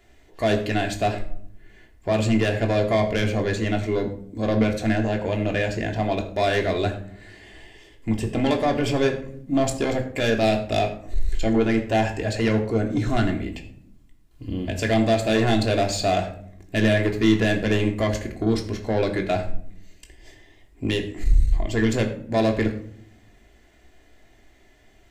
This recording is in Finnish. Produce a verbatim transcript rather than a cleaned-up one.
kaikki näistä, varsinkin ehkä toi Kaprizov siinä silloin Robertsonia tai Connoria siihen samalle paikalle. Mut sitten mulla Kaprizov nosti osakkeita, että se on kuitenkin tähti ja se joukko on ihan mid. Mm. Et se kantaa sitä ihan selässä neljäkymmentäviisi peliin kaksikymmentäkuusi plus kolmekymmentä. Niin on se kyllä se valopilkku.